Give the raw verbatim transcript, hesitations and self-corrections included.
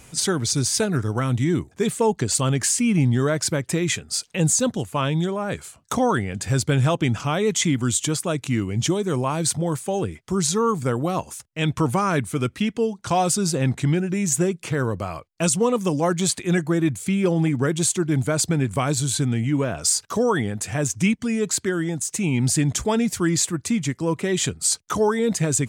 Services centered around you. They focus on exceeding your expectations and simplifying your life. Corient has been helping high achievers just like you enjoy their lives more fully, preserve their wealth, and provide for the people, causes, and communities they care about. As one of the largest integrated fee-only registered investment advisors in the U S, Corient has deeply experienced teams in twenty-three strategic locations. Corient has